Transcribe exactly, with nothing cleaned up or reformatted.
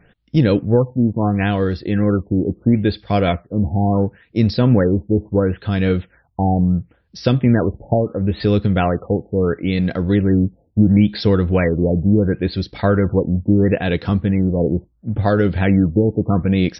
you know, work these long hours in order to achieve this product, and how in some ways this was kind of um, something that was part of the Silicon Valley culture in a really unique sort of way. The idea that this was part of what you did at a company, that it was part of how you built a company,